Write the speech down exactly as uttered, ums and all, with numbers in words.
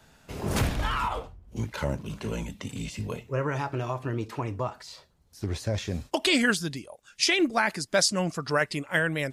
We're currently doing it the easy way. Whatever happened to offering me twenty bucks? It's the recession. Okay, here's the deal. Shane Black is best known for directing Iron Man